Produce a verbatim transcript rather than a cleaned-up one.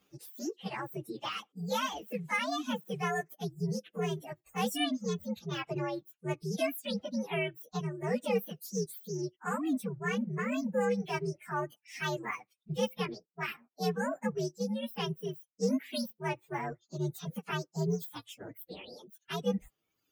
Sea could also do that. Yes, Vaya has developed a unique blend of pleasure-enhancing cannabinoids, libido-strengthening herbs, and a low dose of T H C, all into one mind-blowing gummy called High Love. This gummy, wow, it will awaken your senses, increase blood flow, and intensify any sexual experience. I've been